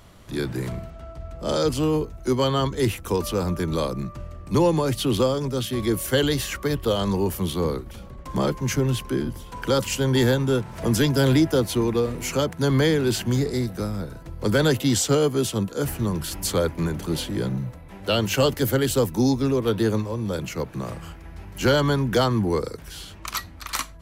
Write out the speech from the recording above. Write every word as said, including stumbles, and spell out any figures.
Ihr Ding. Also übernahm ich kurzerhand den Laden. Nur um euch zu sagen, dass ihr gefälligst später anrufen sollt. Malt ein schönes Bild, klatscht in die Hände und singt ein Lied dazu oder schreibt eine Mail, ist mir egal. Und wenn euch die Service- und Öffnungszeiten interessieren, dann schaut gefälligst auf Google oder deren Online-Shop nach. German Gunworks.